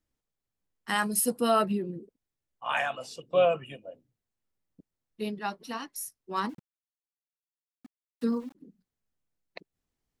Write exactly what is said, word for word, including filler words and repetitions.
I am a superb human. I am a superb human. Raindrop claps. One, two,